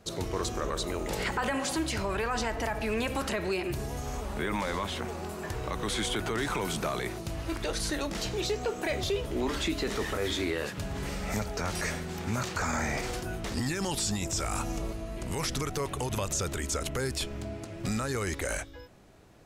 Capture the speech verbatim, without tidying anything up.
Aspoň porozprávaš s Milkou. Adam, už som ti hovorila, že ja terapiu nepotrebujem. Vilma je vaša. Ako si ste to rýchlo vzdali? Kto sľúbte mi, že to prežije? Určite to prežije. No tak, makaj. Nemocnica. Vo štvrtok o dvadsať tridsaťpäť na Jojke.